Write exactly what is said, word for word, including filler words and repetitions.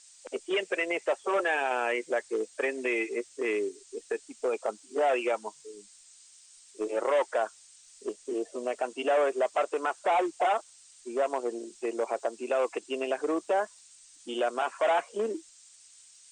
que siempre en esa zona es la que desprende ese, ese tipo de cantidad, digamos, de, de roca. Este, es un acantilado, es la parte más alta, digamos, de, de los acantilados que tienen las grutas, y la más frágil,